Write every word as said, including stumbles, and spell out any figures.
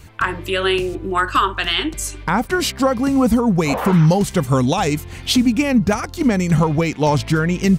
I'm feeling more confident. After struggling with her weight for most of her life, she began documenting her weight loss journey in